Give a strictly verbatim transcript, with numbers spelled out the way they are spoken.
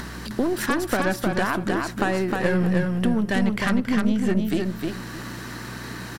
Unfassbar, dass du da bist, weil ähm, du und deine Company sind weg.